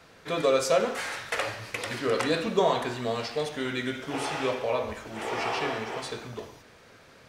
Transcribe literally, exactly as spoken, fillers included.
Dans la salle, et puis voilà, il y a tout dedans hein, quasiment, hein. Je pense que les gueules de clous aussi dehors par là, bon, il faut, il faut chercher, mais je pense qu'il y a tout dedans.